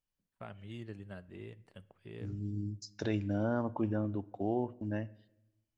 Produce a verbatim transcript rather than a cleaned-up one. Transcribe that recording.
Família ali na dele, tranquilo. E treinando, cuidando do corpo, né?